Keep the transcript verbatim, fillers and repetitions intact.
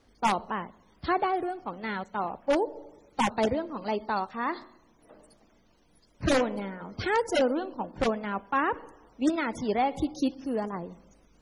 ต่อไปถ้าได้เรื่องของ noun ต่อปุ๊บต่อไปเรื่องของอะไรต่อคะ pronoun ถ้าเจอเรื่องของ pronoun ปั๊บวินาทีแรกที่คิดคืออะไร